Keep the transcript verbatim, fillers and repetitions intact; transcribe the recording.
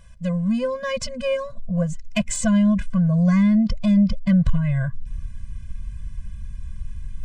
The real Nightingale was exiled from the land and empire.